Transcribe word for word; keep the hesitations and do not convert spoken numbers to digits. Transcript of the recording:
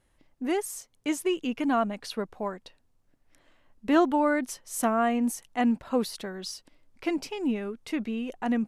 This is the Economics Report. Billboards, signs, and posters continue to be an important